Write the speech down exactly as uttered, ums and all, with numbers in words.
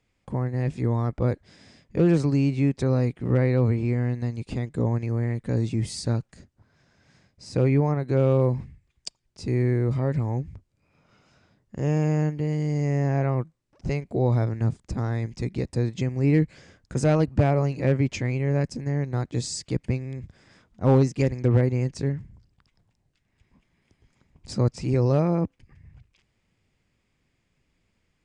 coordinate if you want, but it'll just lead you to like right over here, and then you can't go anywhere because you suck. So you want to go to Hard Home, and uh, I don't think we'll have enough time to get to the gym leader, because I like battling every trainer that's in there and not just skipping, always getting the right answer. So let's heal up.